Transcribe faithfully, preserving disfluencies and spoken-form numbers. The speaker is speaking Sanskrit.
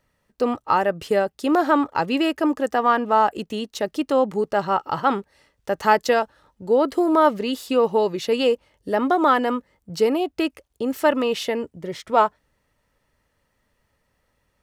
तुम् आरभ्य किमहम् अविवेकं कृतवान् वा इति चकितो भूतः अहं, तथा च गोधूमव्रीह्योः विषये लम्बमानं जेनेटिक् इन्ऴर्मेशन् दृष्ट्वा